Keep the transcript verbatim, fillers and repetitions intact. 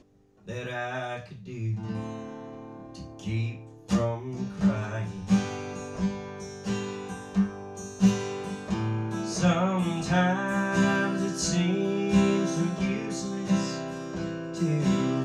that I could do to keep from crying. Sometimes it seems so useless to